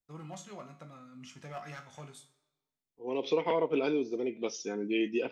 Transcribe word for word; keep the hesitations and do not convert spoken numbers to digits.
الدوري المصري ولا انت ما مش متابع اي حاجه خالص؟ هو انا بصراحه اعرف الاهلي والزمالك بس، يعني دي دي